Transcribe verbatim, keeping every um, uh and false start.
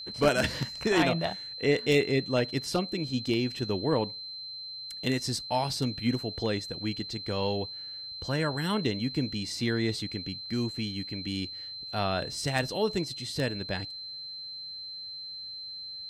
but uh, you know, it, it, it like it's something he gave to the world, and it's this awesome, beautiful place that we get to go play around in. You can be serious, you can be goofy, you can be uh, sad. It's all the things that you said in the back.